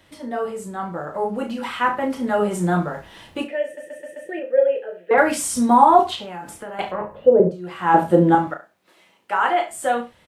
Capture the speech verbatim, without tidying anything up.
to know his number, or would you happen to know his number? Because it's really a very small chance that I actually do have the number. Got it? So